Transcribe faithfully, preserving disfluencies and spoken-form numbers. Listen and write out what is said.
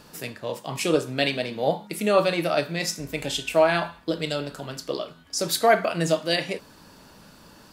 think of. I'm sure there's many, many more. If you know of any that I've missed and think I should try out, let me know in the comments below. Subscribe button is up there. Hit